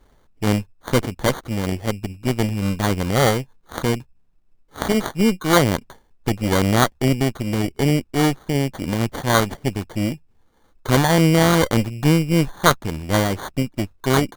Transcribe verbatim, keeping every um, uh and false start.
when such a testimony had been given him by them all, said, Since you grant that you are not able to lay any ill thing to my charge hitherto, come on now and do ye hearken while I speak with great